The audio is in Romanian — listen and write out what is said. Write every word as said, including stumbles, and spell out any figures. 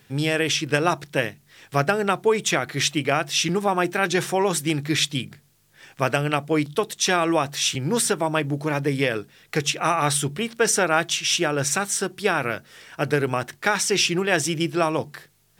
miere și de lapte. Va da înapoi ce a câștigat și nu va mai trage folos din câștig. Va da înapoi tot ce a luat și nu se va mai bucura de el, căci a asuprit pe săraci și a lăsat să piară, a dărâmat case și nu le-a zidit la loc.